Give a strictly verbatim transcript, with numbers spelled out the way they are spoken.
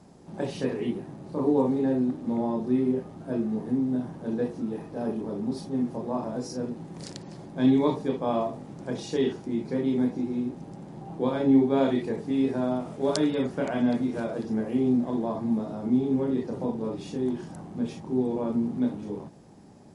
الشرعية، فهو من المواضيع المهمة التي يحتاجها المسلم. فالله أسأل أن يوفق الشيخ في كلمته وأن يبارك فيها وأن ينفعنا بها أجمعين، اللهم آمين. وليتفضل الشيخ مشكورا مأجورا.